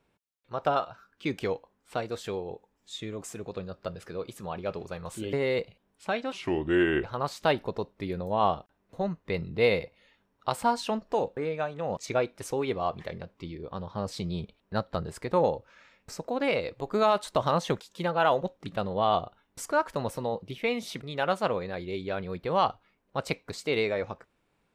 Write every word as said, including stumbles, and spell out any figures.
また、急遽、サイドショーを収録することになったんですけど、いつもありがとうございます。で、サイドショーで話したいことっていうのは、本編で、アサーションと例外の違いってそういえばみたいなっていうあの話になったんですけど、そこで僕がちょっと話を聞きながら思っていたのは、少なくともそのディフェンシブにならざるを得ないレイヤーにおいては、まあ、チェックして例外を吐く。